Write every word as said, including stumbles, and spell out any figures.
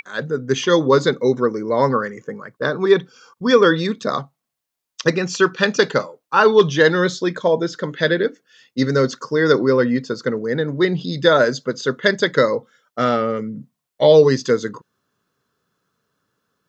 the, the show wasn't overly long or anything like that. And we had Wheeler Yuta against Serpentico. I will generously call this competitive, even though it's clear that Wheeler Yuta is going to win. And when he does, but Serpentico um, always does a